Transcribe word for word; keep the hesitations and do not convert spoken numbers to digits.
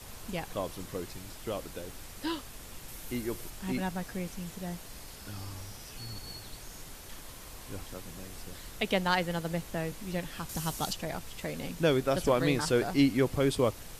Yeah. Carbs and proteins throughout the day. Eat your. I haven't eat had my creatine today. Oh, you have to have it later. Again, that is another myth, though. You don't have to have that straight after training. No, that's what I mean. Really so eat your post-work.